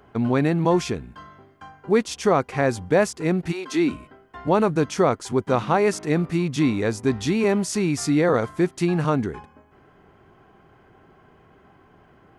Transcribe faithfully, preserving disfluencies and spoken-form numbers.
when in motion. Which truck has best M P G? One of the trucks with the highest M P G is the G M C Sierra fifteen hundred.